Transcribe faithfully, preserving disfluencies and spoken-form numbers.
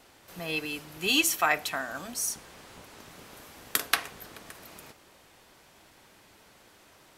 maybe these five terms.